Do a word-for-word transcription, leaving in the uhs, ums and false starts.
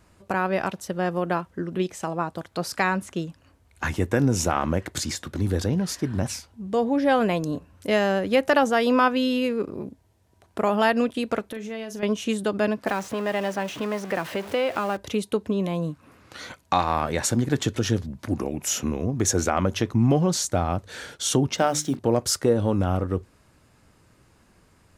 Právě arcivévoda Ludvík Salvátor Toskánský. A je ten zámek přístupný veřejnosti dnes? Bohužel není. Je, je teda zajímavý prohlédnutí, protože je zvenčí zdoben krásnými renesančními grafity, ale přístupný není. A já jsem někde četl, že v budoucnu by se zámeček mohl stát součástí Polabského národo